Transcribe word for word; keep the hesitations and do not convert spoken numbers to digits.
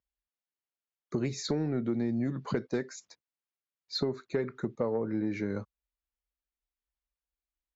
Brisson ne donnait nul prétexte, sauf quelques paroles légères.